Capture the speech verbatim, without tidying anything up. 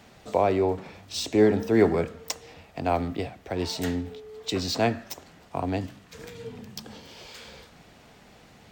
by your Spirit and through your word. And um, yeah, pray this in Jesus' name. Amen.